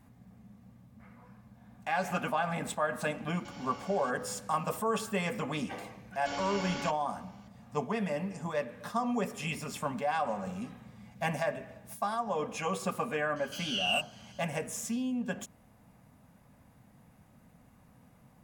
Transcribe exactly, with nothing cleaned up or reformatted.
As the divinely inspired Saint Luke reports, on the first day of the week, at early dawn, the women who had come with Jesus from Galilee and had followed Joseph of Arimathea and had seen the